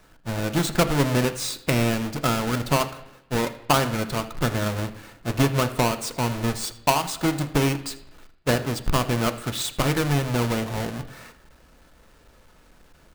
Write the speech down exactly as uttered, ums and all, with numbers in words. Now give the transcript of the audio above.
uh, just a couple of minutes, and uh, we're going to talk, or I'm going to talk primarily, I give my thoughts on this Oscar debate that is popping up for Spider-Man No Way Home.